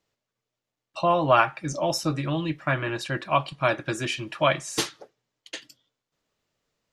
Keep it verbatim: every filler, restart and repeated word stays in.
Paul Lack is also the only Prime Minister to occupy the position twice.